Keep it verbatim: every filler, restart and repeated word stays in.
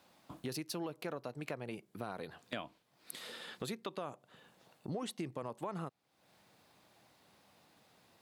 Ja sitten sulle kerrotaan, että mikä meni väärin. Joo. No sitten tota, muistiinpanot vanhan